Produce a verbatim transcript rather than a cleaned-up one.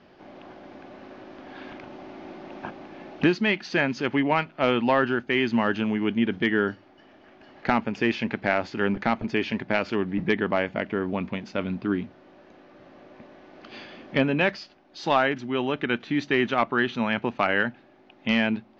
This makes sense. If we want a larger phase margin, we would need a bigger compensation capacitor, and the compensation capacitor would be bigger by a factor of one point seven three. In the next slides, we'll look at a two-stage operational amplifier, and